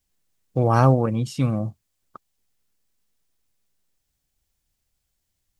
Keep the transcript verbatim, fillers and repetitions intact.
Wow, buenísimo.